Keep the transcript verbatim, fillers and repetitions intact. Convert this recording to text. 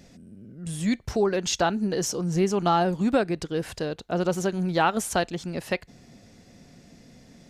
Südpol entstanden ist und saisonal rübergedriftet. Also dass es einen jahreszeitlichen Effekt